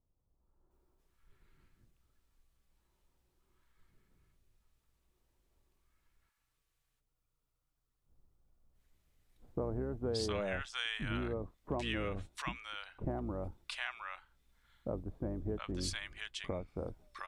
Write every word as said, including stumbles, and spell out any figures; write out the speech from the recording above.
So here's a, so here's a uh, view, of, from, view the of, from the camera, camera of the same hitching, of the same hitching process. Pro